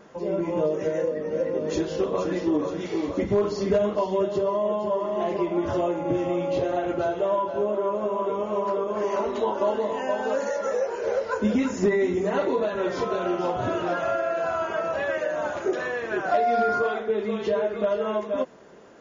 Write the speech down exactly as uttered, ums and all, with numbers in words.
چه سوالی بود؟ میپرسیدن آقا جان اگه میخوای بری کربلا برو. اما بابا دیگه زینب و بناشو داری با اگه میخوای بری کربلا